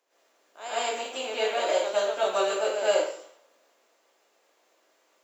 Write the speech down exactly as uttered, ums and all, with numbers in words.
I am meeting Theodore at Central Boulevard first